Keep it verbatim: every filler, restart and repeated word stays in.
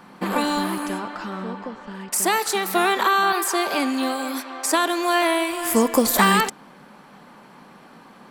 Searching for an answer in your sudden ways. Vocal Fight.